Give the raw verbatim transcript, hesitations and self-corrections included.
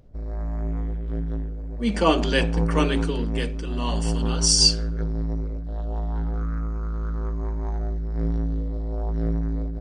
We can't let the Chronicle get the laugh on us.